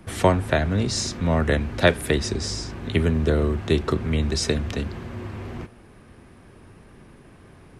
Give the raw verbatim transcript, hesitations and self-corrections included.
font families more than typefaces, even though they could mean the same thing.